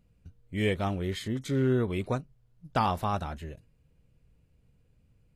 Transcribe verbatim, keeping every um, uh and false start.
岳刚为时之为官，大发达之人。